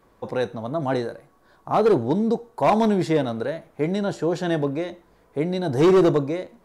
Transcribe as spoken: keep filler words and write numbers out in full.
ಪ್ರಯತ್ನವನ್ನು ಮಾಡಿದ್ದಾರೆ. ಆದರೆ ಒಂದು ಕಾಮನ್ ವಿಷಯ ಏನಂದರೆ ಹೆಣ್ಣಿನ ಶೋಷಣೆ ಬಗ್ಗೆ, ಹೆಣ್ಣಿನ ಧೈರ್ಯದ ಬಗ್ಗೆ